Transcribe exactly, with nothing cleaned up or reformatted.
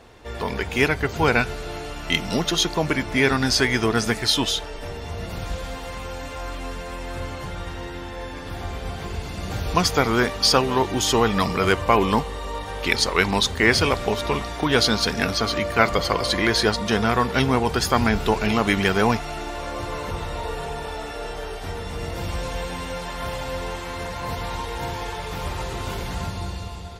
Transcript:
donde quiera que fuera, y muchos se convirtieron en seguidores de Jesús. Más tarde, Saulo usó el nombre de Paulo, quien sabemos que es el apóstol cuyas enseñanzas y cartas a las iglesias llenaron el Nuevo Testamento en la Biblia de hoy.